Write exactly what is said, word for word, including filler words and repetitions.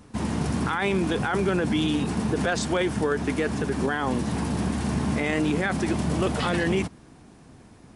I'm, the, I'm going to be the best way for it to get to the ground. And you have to look underneath